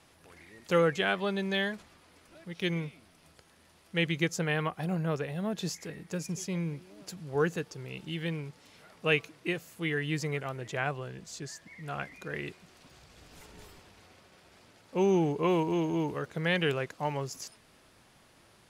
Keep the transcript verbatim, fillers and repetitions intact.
throw a javelin in there. We can maybe get some ammo. I don't know. The ammo just it doesn't seem worth it to me. Even like if we are using it on the javelin, it's just not great. Ooh, ooh, ooh, ooh. Our commander like almost